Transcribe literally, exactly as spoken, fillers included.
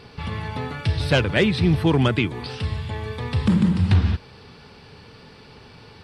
Serveis informatius.